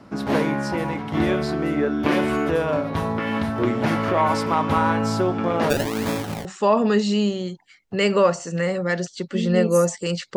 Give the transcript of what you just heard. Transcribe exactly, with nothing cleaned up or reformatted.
This painting, it gives me a lift up. Well, you cross my mind so much. Formas de negócios, né? Vários tipos de Isso. negócio que a gente